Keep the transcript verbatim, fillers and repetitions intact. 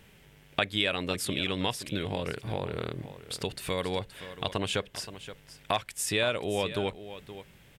ageranden som Elon Musk nu har, har stått för då, att han har köpt aktier och då